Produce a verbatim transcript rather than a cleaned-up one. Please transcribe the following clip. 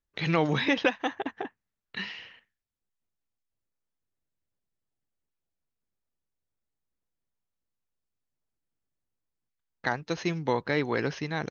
Que no vuela. Canto sin boca y vuelo sin alas.